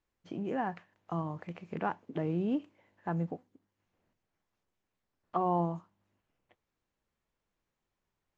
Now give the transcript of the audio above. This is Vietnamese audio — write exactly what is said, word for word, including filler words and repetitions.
Chị nghĩ là ờ cái cái cái đoạn đấy là mình cũng ờ